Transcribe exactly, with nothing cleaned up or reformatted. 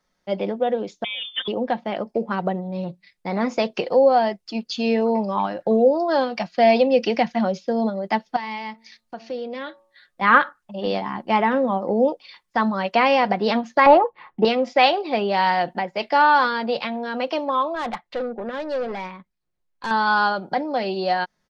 Tại thì lúc đó buổi sáng đi uống cà phê ở khu Hòa Bình nè, là nó sẽ kiểu uh, chill chill ngồi uống ờ, cà phê giống như kiểu cà phê hồi xưa mà người ta pha pha phin á. Đó thì à, ra đó ngồi uống, xong rồi cái à, bà đi ăn sáng. Đi ăn sáng thì à, bà sẽ có à, đi ăn à, mấy cái món à, đặc trưng của nó như là ờ, bánh mì